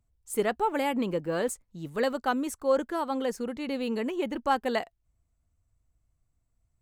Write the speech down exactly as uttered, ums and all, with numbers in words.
சிறப்பா விளையாடினீங்க கேர்ள்ஸ். இவ்வளவு கம்மி ஸ்கோருக்கு அவங்கள சுருட்டிடுவீங்கன்னு எதிர்பாக்கல.